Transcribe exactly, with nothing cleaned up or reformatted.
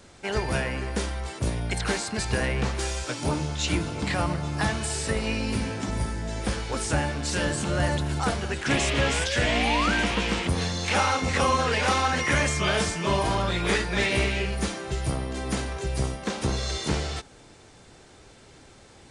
Away. It's Christmas Day, but won't you come and see what Santa's left under the Christmas tree? Come calling on a Christmas morning with me.